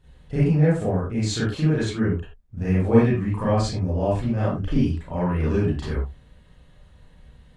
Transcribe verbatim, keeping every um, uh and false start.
Taking therefore a circuitous route, they avoided recrossing the lofty mountain peak already alluded to.